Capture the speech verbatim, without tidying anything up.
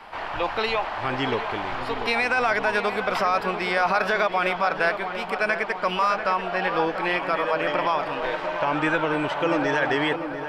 Locally ਹੋ? ਹਾਂਜੀ locally. ਸੋ ਕਿਵੇਂ ਦਾ ਲੱਗਦਾ ਜਦੋਂ ਕਿ ਬਰਸਾਤ ਹੁੰਦੀ ਆ, ਹਰ ਜਗ੍ਹਾ ਪਾਣੀ ਭਰਦਾ ਹੈ, ਕਿਉਂਕਿ ਕਿਤੇ ਨਾ ਕਿਤੇ ਕੰਮਾਂ ਕੰਮ ਦੇ ਲੋਕ ਨੇ, ਕਾਰੋਬਾਰੀ ਪ੍ਰਭਾਵਿਤ ਹੁੰਦੇ? ਕੰਮ ਦੀ ਤਾਂ ਬੜੀ ਮੁਸ਼ਕਿਲ ਹੁੰਦੀ ਸਾਡੇ ਵੀ।